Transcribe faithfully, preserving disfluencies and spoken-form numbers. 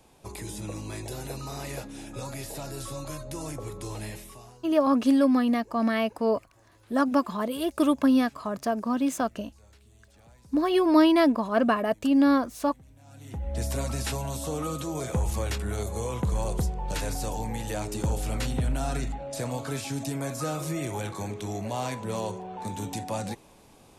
मैले अघिल्लो महिना कमाएको लगभग हरेक रुपैयाँ खर्च गरिसकेँ। म यो महिना घर भाडा तिर्न सक्